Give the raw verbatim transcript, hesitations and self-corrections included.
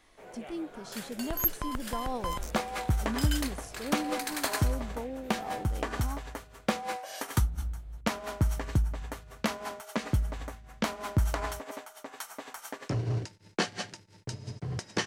To think that she should never see the dolls, and then was staring at her so bold all day long.